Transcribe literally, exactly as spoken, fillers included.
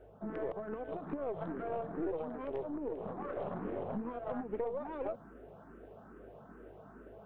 Well, no, fuck you. You have to move. You have to move. Because now,